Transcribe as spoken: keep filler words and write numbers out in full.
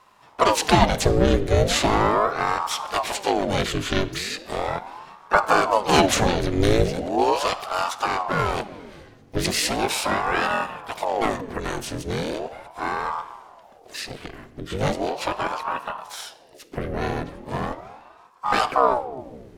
It's good, it's a really good show. It's interesting relationships. Uh, but the intro is amazing music. It's got uh, there's a singer-songwriter. I can't pronounce his name. Uh, let's see here. Would you guys want to check out his records? It's pretty rad. Uh, Michael